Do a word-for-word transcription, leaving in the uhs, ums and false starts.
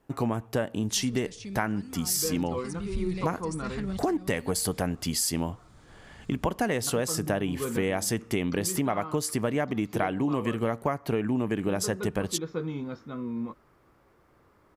Bancomat incide tantissimo. Ma quant'è questo tantissimo? Il portale S O S Tariffe a settembre stimava costi variabili tra l'uno virgola quattro e l'uno virgola sette per cento.